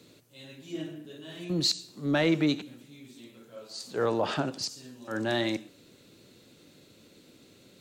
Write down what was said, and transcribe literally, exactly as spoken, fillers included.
And again, the names may be confusing because there are a lot of similar names.